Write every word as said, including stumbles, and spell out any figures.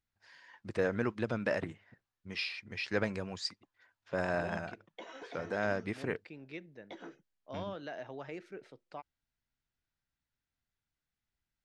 بتعمله بلبن بقري، مش مش لبن جاموسي. ف ممكن. فده بيفرق. ممكن جدا. مم. اه لا، هو هيفرق في الطعم.